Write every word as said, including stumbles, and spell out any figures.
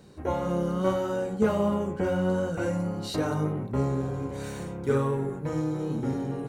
我有人想你，有你